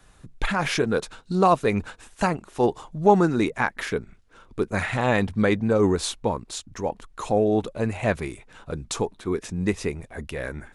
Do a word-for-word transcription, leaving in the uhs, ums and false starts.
passionate, loving, thankful, womanly action. But the hand made no response, dropped cold and heavy, and took to its knitting again.